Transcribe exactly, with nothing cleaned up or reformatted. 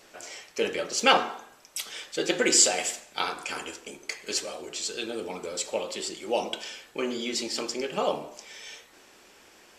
going to be able to smell. So it's a pretty safe um, kind of ink as well, which is another one of those qualities that you want when you're using something at home.